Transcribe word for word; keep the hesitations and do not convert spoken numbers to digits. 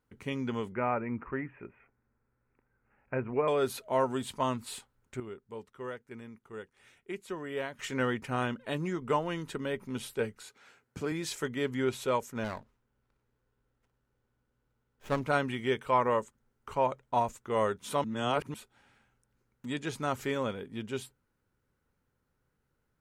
the kingdom of God increases, as well as our response to it, both correct and incorrect. It's a reactionary time, and you're going to make mistakes. Please forgive yourself now. Sometimes you get caught off caught off guard. Sometimes you're just not feeling it. You're just